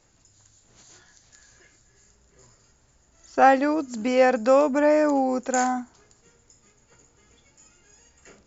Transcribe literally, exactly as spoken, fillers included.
салют сбер доброе утро